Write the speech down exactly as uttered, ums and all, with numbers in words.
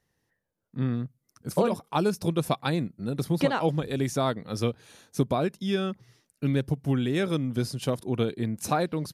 Mhm. Es wird und, auch alles drunter vereint, ne? Das muss genau. man auch mal ehrlich sagen. Also sobald ihr in der populären Wissenschaft oder in Zeitungs